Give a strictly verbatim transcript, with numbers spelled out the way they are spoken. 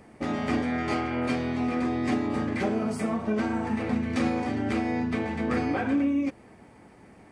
Colors of the light remind me